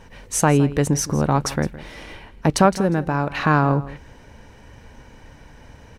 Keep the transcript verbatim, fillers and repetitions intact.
Said Business School at Oxford. I talked to them about how